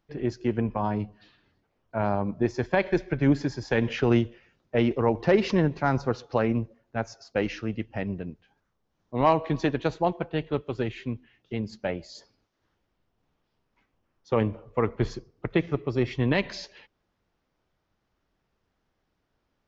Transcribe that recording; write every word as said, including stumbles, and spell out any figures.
is given by um, this effect. This produces essentially a rotation in the transverse plane that's spatially dependent. And I'll consider just one particular position in space. So in, for a particular position in X,